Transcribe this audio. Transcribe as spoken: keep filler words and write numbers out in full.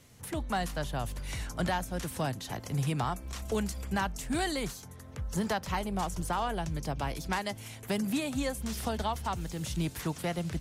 Flugmeisterschaft. Und da ist heute Vorentscheid in Hemar. Und natürlich sind da Teilnehmer aus dem Sauerland mit dabei. Ich meine, wenn wir hier es nicht voll drauf haben mit dem Schneepflug, wer denn bitte